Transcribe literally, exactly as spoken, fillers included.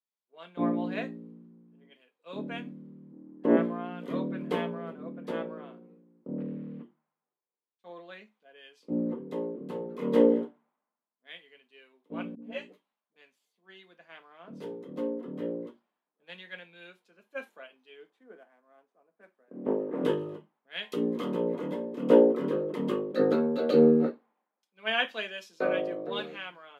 One normal hit. Then you're going to hit open, hammer on, open, hammer on, open, hammer on. Totally, that is. Right, you're going to do one hit, then three with the hammer-ons. And then you're going to move to the fifth fret and do two of the hammer-ons on the fifth fret. Right? And the way I play this is that I do one hammer-on